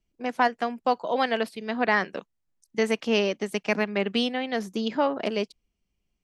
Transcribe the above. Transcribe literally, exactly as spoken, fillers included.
Me falta un poco, o bueno, lo estoy mejorando. Desde que, desde que Renber vino y nos dijo el hecho.